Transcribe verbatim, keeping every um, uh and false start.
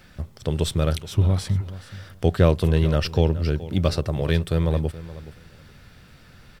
v tomto smere. Súhlasím. Pokiaľ to není náš core, že iba sa tam orientujeme, lebo